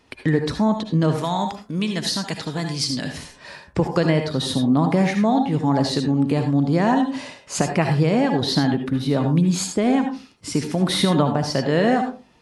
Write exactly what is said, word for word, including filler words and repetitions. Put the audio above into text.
le trente novembre mille neuf cent quatre-vingt-dix-neuf. Pour connaître son engagement durant la Seconde Guerre mondiale, sa carrière au sein de plusieurs ministères, ses fonctions d'ambassadeur